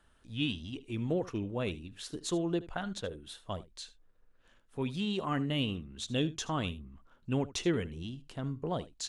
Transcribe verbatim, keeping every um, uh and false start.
Ye immortal waves that all Lepantos fight. For ye are names no time nor tyranny can blight.